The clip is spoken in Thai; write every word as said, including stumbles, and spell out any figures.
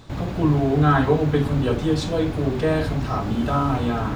ก็กูรู้ไงว่ามึงเป็นคนเดียวที่จะช่วยกูแก้คำถามนี้ได้อ่ะ